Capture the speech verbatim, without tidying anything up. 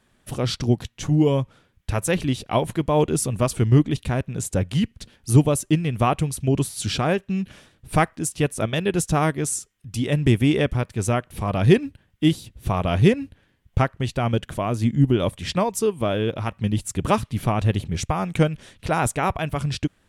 Infrastruktur tatsächlich aufgebaut ist und was für Möglichkeiten es da gibt, sowas in den Wartungsmodus zu schalten. Fakt ist jetzt am Ende des Tages, die N B W-App hat gesagt, fahr dahin, ich fahr dahin, pack mich damit quasi übel auf die Schnauze, weil hat mir nichts gebracht, die Fahrt hätte ich mir sparen können. Klar, es gab einfach ein Stück